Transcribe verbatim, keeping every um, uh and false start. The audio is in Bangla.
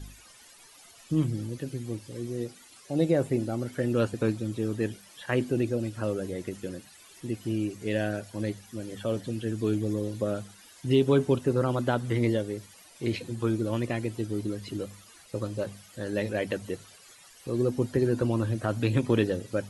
হুম হুম, এটা ঠিক বলছো। এই যে অনেকে আছে, কিন্তু আমার ফ্রেন্ডও আছে কয়েকজন, যে ওদের সাহিত্য দেখে অনেক ভালো লাগে এক একজনের। দেখি এরা অনেক মানে শরৎচন্দ্রের বইগুলো বা যে বই পড়তে ধরো আমার দাঁত ভেঙে যাবে, এই সব বইগুলো অনেক আগের যে বইগুলো ছিল তখনকার রাইটারদের, ওগুলো পড়তে গেলে তো মনে হয় দাঁত ভেঙে পড়ে যাবে, বাট